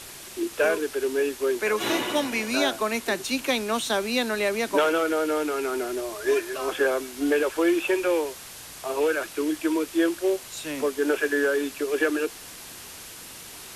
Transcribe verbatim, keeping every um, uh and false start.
Y tarde, pero me di cuenta. ¿Pero usted convivía ah. con esta chica y no sabía, no le había... No, no, no, no, no, no, no, no. Eh, o sea, me lo fue diciendo ahora, este último tiempo, sí. porque no se le había dicho. O sea, me lo...